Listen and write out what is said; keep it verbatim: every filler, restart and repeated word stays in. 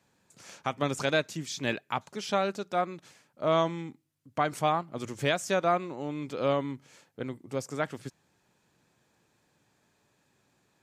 Hat man das relativ schnell abgeschaltet dann ähm, beim Fahren? Also du fährst ja dann und ähm, wenn du, du hast gesagt, du fährst